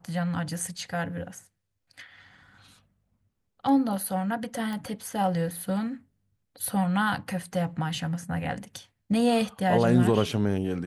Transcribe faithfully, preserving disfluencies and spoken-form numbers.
Patlıcanın acısı çıkar biraz. Ondan sonra bir tane tepsi alıyorsun. Sonra köfte yapma aşamasına geldik. Neye Vallahi ihtiyacın en zor var? aşamaya geldik.